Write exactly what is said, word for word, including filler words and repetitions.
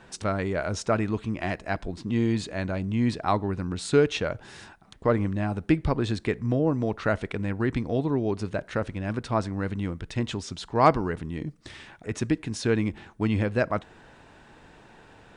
A, a study looking at Apple's news, and a news algorithm researcher, quoting him now, the big publishers get more and more traffic and they're reaping all the rewards of that traffic in advertising revenue and potential subscriber revenue. It's a bit concerning when you have that much